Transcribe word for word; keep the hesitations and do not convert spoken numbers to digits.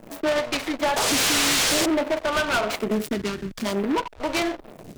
görev yapacak kişiyi nefes alamıyormuş gibi hissediyordum kendimi. Bugün